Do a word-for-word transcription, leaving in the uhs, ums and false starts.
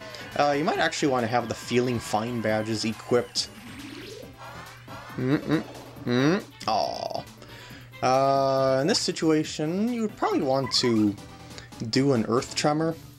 Uh, you might actually want to have the Feeling Fine badges equipped. Mm-mm. Mm. Aww. Uh, in this situation, you would probably want to do an Earth Tremor,